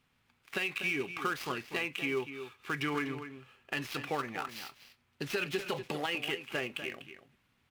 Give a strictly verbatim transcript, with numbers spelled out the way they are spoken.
Thank you, personally, thank you for doing and supporting us. Instead of just a blanket thank you.